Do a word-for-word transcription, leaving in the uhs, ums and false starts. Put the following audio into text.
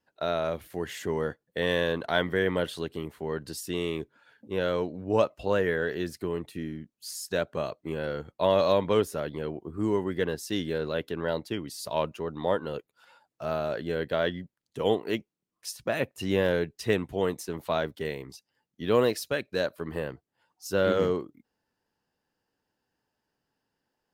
Uh, for sure, and I'm very much looking forward to seeing, you know, what player is going to step up, you know, on, on both sides. You know, who are we going to see? You know, like in round two, we saw Jordan Martinook, uh, you know, a guy you don't expect, you know, ten points in five games. You don't expect that from him. So, mm-hmm.